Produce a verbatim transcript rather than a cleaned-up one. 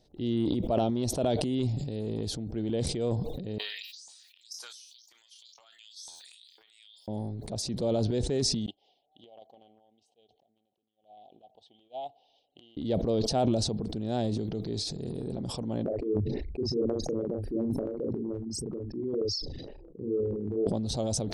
y, y para mí estar aquí eh, es un privilegio. Eh, estos últimos cuatro años he venido casi todas las veces y, y ahora con el nuevo míster también he tenido la, la posibilidad y, y aprovechar las oportunidades. Yo creo que es eh, de la mejor manera que, que se demuestra la confianza que ha tenido el míster contigo es eh, cuando salgas al